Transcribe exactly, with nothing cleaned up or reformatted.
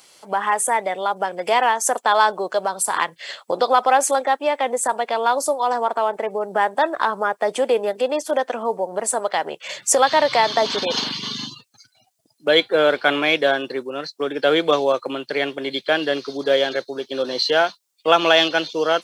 bahasa dan lambang negara, serta lagu kebangsaan. Untuk laporan selengkapnya akan disampaikan langsung oleh wartawan Tribun Banten, Ahmad Tajudin, yang kini sudah terhubung bersama kami. Silakan rekan Tajudin. Baik, rekan Mei dan Tribuners, perlu diketahui bahwa Kementerian Pendidikan dan Kebudayaan Republik Indonesia telah melayangkan surat